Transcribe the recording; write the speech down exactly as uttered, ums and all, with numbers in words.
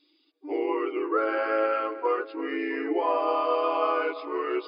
O'er the ramparts we watch were